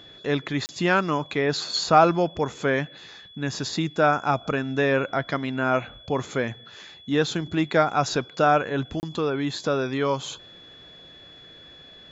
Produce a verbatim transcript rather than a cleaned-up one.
el cristiano que es salvo por fe necesita aprender a caminar por fe. Y eso implica aceptar el punto de vista de Dios